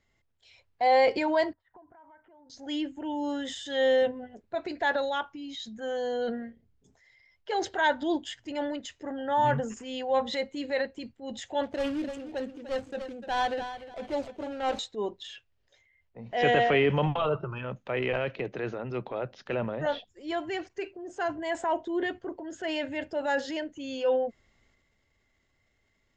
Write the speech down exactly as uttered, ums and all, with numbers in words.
Uh, eu antes comprava aqueles livros um, para pintar a lápis de aqueles para adultos que tinham muitos Uhum. pormenores e o objetivo era tipo descontrair enquanto estivesse a pintar aqueles pormenores todos. Sim. Isso até foi uma moda também, ó, para aí há quê? Três anos ou quatro, se calhar mais. Pronto, e eu devo ter começado nessa altura porque comecei a ver toda a gente e eu